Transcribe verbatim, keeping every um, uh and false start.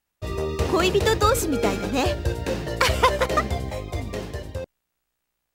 恋人同士みたいだね。